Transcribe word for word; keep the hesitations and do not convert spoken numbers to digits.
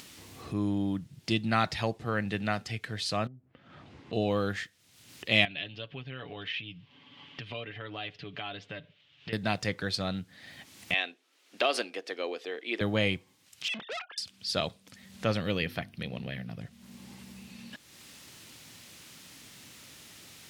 who did not help her and did not take her son, or and ends up with her, or she devoted her life to a goddess that did not take her son and doesn't get to go with her. Either way, so it doesn't really affect me one way or another.